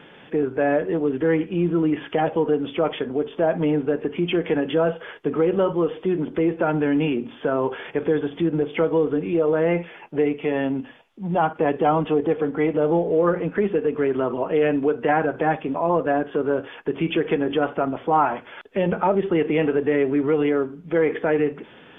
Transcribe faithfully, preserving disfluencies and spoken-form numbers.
is that it was very easily scaffolded instruction, which that means that the teacher can adjust the grade level of students based on their needs. So if there's a student that struggles in E L A, they can knock that down to a different grade level or increase it at grade level, and with data backing all of that so the, the teacher can adjust on the fly. And obviously at the end of the day, we really are very excited